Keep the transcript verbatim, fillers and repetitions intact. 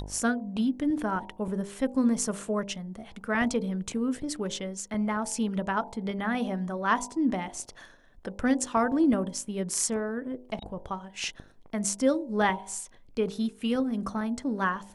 sunk deep in thought over the fickleness of fortune that had granted him two of his wishes and now seemed about to deny him the last and best, the prince hardly noticed the absurd equipage, and still less did he feel inclined to laugh